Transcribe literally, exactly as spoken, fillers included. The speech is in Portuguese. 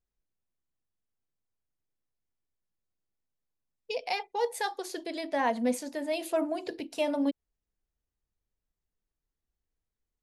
E é, pode ser uma possibilidade, mas se o desenho for muito pequeno,